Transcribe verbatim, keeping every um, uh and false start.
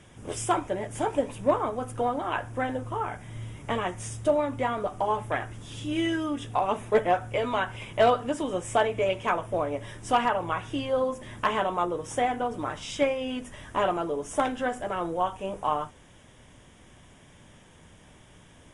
something, something's wrong. What's going on? Brand new car. And I stormed down the off-ramp, huge off-ramp in my, and this was a sunny day in California. So I had on my heels, I had on my little sandals, my shades, I had on my little sundress, and I'm walking off